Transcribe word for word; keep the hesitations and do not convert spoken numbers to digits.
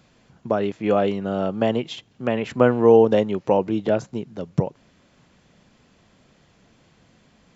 But if you are in a manage management role, then you probably just need the broad